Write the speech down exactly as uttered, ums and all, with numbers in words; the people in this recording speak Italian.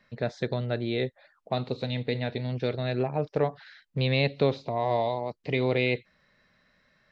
a seconda di quanto sono impegnato in un giorno o nell'altro, mi metto, sto tre ore